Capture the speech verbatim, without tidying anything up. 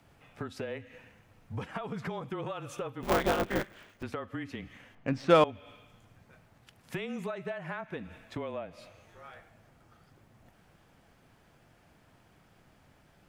per se, but I was going through a lot of stuff before I got up here to start preaching. And so, things like that happen to our lives.